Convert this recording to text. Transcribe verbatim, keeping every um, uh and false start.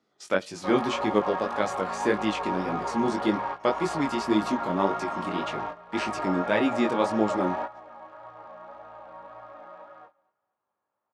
Ставьте звездочки в Apple подкастах, сердечки на Яндекс.Музыке, подписывайтесь на YouTube-канал Техники Речи, пишите комментарии, где это возможно.